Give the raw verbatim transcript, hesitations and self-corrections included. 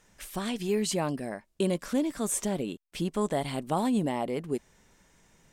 Five years younger. In a clinical study, people that had volume added with